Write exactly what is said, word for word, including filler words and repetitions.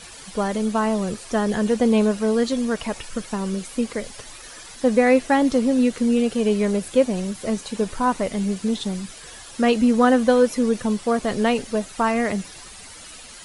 Blood and violence done under the name of religion were kept profoundly secret. The very friend to whom you communicated your misgivings as to the prophet and his mission might be one of those who would come forth at night with fire and